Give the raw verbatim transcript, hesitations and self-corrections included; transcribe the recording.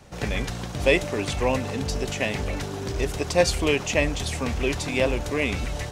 Vapor is drawn into the chamber. If the test fluid changes from blue to yellow-green,